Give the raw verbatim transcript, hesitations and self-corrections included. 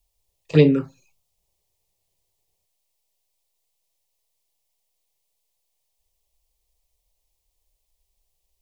Qué lindo.